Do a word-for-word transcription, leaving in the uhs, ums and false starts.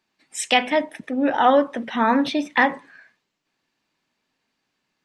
Scattered throughout the palm she said.